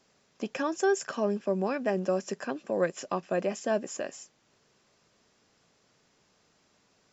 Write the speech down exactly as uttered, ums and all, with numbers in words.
the Council is calling for more vendors to come forward to offer their services